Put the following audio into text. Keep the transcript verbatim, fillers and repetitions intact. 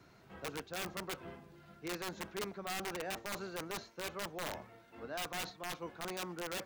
has returned from Britain. He is in supreme command of the Air Forces in this theatre of war, with Air Vice Marshal Cunningham directing